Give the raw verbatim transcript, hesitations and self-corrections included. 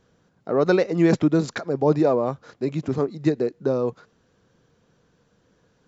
I rather let N U S students cut my body up ah than give to some idiot that the